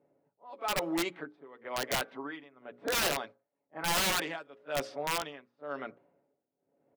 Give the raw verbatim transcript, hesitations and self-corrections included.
Well, about a week or two ago, I got to reading the material, and, and I already had the Thessalonian sermon